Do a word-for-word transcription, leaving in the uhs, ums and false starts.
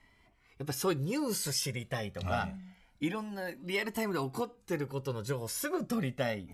やっぱそういうニュース知りたいとか、はい、いろんなリアルタイムで起こってることの情報をすぐ取りたい